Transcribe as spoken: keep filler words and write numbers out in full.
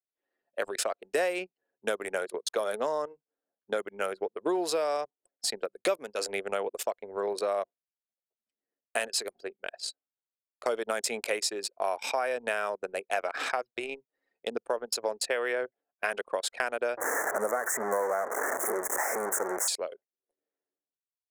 every fucking day. Nobody knows what's going on. Nobody knows what the rules are. It seems like the government doesn't even know what the fucking rules are. And it's a complete mess. COVID nineteen cases are higher now than they ever have been in the province of Ontario and across Canada. And the vaccine rollout is painfully slow.